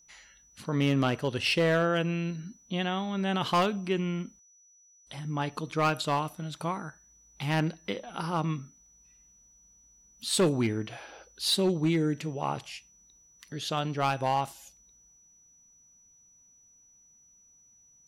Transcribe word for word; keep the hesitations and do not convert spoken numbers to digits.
for me and Michael to share, and, you know, and then a hug, and and Michael drives off in his car. And, it, um, so weird. So weird to watch your son drive off